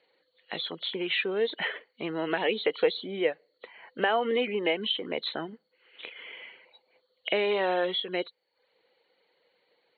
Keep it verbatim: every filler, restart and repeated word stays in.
a senti les choses. Et mon mari, cette fois-ci, euh, m'a emmené lui-même chez le médecin. Et euh, ce médecin